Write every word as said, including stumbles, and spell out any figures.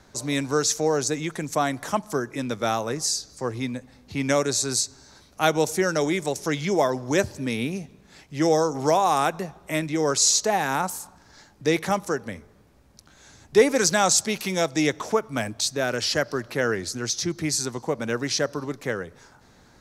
tells me in verse four is that you can find comfort in the valleys, for he, he notices, I will fear no evil, for you are with me. Your rod and your staff, they comfort me. David is now speaking of the equipment that a shepherd carries. There's two pieces of equipment every shepherd would carry.